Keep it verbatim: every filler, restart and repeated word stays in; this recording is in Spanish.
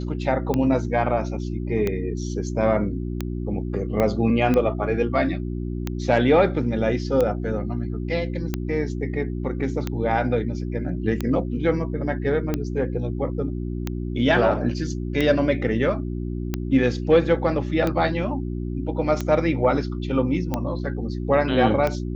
escuchar como unas garras así que se estaban como que rasguñando la pared del baño. Salió y pues me la hizo de a pedo, ¿no? Me dijo, ¿qué? ¿Qué, qué, este, qué ¿por qué estás jugando? Y no sé qué, ¿no? Le dije, no, pues yo no tengo nada que ver, ¿no? Yo estoy aquí en el cuarto, ¿no? Y ya, claro. No, el chiste es que ella no me creyó. Y después yo cuando fui al baño, un poco más tarde, igual escuché lo mismo, ¿no? O sea, como si fueran mm. garras